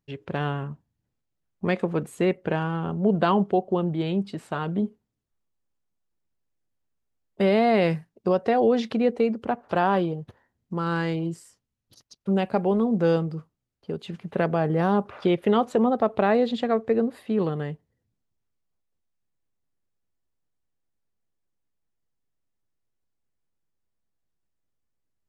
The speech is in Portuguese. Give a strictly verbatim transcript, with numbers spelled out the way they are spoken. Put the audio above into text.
para, como é que eu vou dizer? Para mudar um pouco o ambiente, sabe? É, eu até hoje queria ter ido para praia, mas né, acabou não dando. Que eu tive que trabalhar, porque final de semana para praia a gente acaba pegando fila, né?